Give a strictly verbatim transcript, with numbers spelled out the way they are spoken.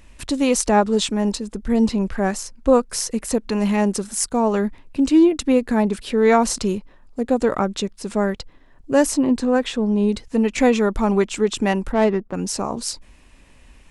After the establishment of the printing press, books, except in the hands of the scholar, continued to be a kind of curiosity, like other objects of art, less an intellectual need than a treasure upon which rich men prided themselves.